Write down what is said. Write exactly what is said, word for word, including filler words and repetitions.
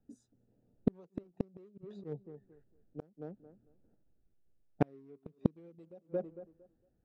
se você entender isso, né? Aí eu prefiro ligar.